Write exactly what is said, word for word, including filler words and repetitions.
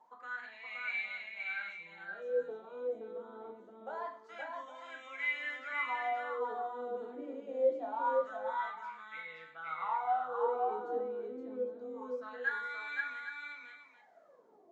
बच्चे बूढ़े जवान शादाब बेबहार तू सलाम